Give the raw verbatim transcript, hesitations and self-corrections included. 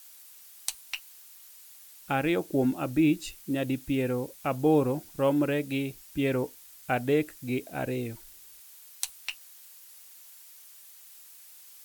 Ariyo kuom abich nyadi piero aboro romre gi piero adek gi ariyo.